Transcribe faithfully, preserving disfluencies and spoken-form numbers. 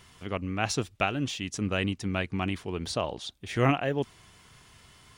They've got massive balance sheets and they need to make money for themselves. If you're unable